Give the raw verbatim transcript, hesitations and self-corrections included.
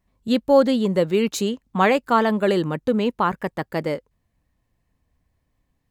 இப்போது இந்த வீழ்ச்சி மழைக்காலங்களில் மட்டுமே பார்க்கத்தக்கது.